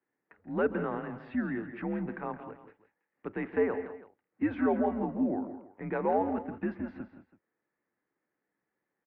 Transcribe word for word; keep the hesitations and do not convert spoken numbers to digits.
Lebanon and Syria joined the conflict, but they failed. Israel won the war and got on with the business of